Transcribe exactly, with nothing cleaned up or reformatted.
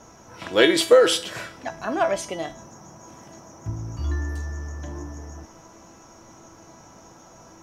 Ladies first. No, I'm not risking it.